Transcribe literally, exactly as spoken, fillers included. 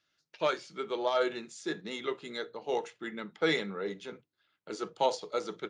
closer to the lode in Sydney, looking at the Hawkesbury Nepean region as a possible as a